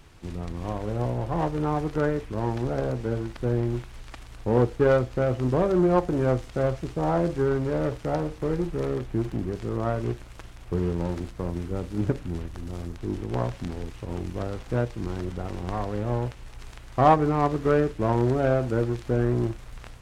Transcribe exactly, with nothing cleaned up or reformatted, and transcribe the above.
We'll have another great long red thing. Oh, it's yes, fast and buttermilk, and yes, fast and cider, and yes, got a pretty girl, you can get the rider. Pretty long song, got the nip making on through the Walkmore song by a sketch man down the Holly Hall. Hobbing of a great long red thing.